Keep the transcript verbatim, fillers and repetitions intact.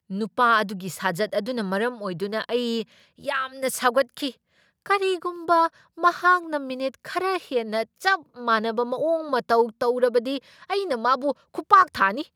ꯅꯨꯄꯥ ꯑꯗꯨꯒꯤ ꯁꯥꯖꯠ ꯑꯗꯨꯅ ꯃꯔꯝ ꯑꯣꯏꯗꯨꯅ ꯑꯩ ꯌꯥꯝꯅ ꯁꯥꯎꯒꯠꯈꯤ꯫ ꯀꯔꯤꯒꯨꯝꯕ ꯃꯍꯥꯛꯅ ꯃꯤꯅꯤꯠ ꯈꯔ ꯍꯦꯟꯅ ꯆꯞ ꯃꯥꯟꯅꯕ ꯃꯑꯣꯡ ꯃꯇꯧ ꯇꯧꯔꯕꯗꯤ ꯑꯩꯅ ꯃꯥꯕꯨ ꯈꯨꯄꯥꯛ ꯊꯥꯅꯤ꯫